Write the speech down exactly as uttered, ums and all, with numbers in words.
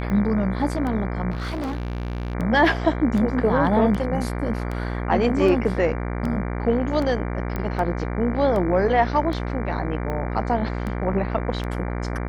공부는 하지 말라고 하면 하냐? 공부 안 하는 게 수도 있어. 아니지. 근데 응. 공부는 그게 다르지. 공부는 원래 하고 싶은 게 아니고 화장은 원래 하고 싶은 거잖아.